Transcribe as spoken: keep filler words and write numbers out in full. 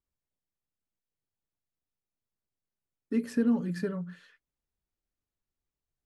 Excellent, excellent.